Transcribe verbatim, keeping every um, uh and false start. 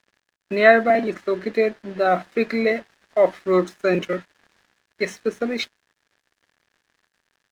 Nearby is located the Frickley Off-Road Centre, a specialist